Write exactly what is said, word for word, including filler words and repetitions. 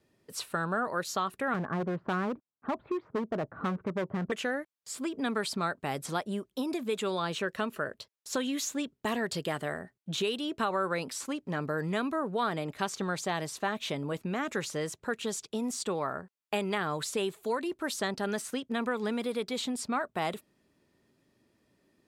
It's firmer or softer on either side, helps you sleep at a comfortable temperature. Sleep Number smart beds let you individualize your comfort, so you sleep better together. J D Power ranks Sleep Number number one in customer satisfaction with mattresses purchased in-store. And now, save forty percent on the Sleep Number limited edition smart bed.